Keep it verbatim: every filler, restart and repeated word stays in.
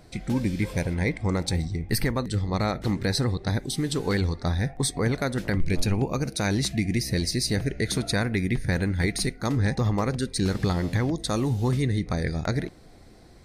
बाईस degree Fahrenheit होना चाहिए। इसके बाद जो हमारा कंप्रेसर होता है उसमें जो ऑयल होता है उस ऑयल का जो टेम्परेचर वो अगर चालीस डिग्री सेल्सियस या फिर एक सौ चार डिग्री फ़ारेनहाइट से कम है तो हमारा जो चिलर प्लांट है वो चालू हो ही नहीं पाएगा। अगर